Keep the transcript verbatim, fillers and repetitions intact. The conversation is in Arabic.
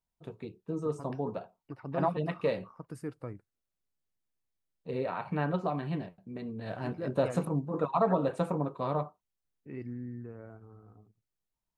تركيا، تنزل ما تح- اسطنبول بقى. ما تحضر لي هنقعد خط هناك كام؟ خط سير طيب. إيه، احنا هنطلع من هنا من هن... لا انت يعني هتسافر من برج العرب ولا تسافر من القاهره؟ ال